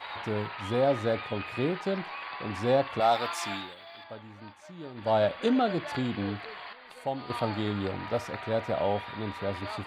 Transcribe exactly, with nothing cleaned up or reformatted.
Sehr, sehr konkrete und sehr klare Ziele. Und bei diesen Zielen war er immer getrieben vom Evangelium. Das erklärt er auch in den Versen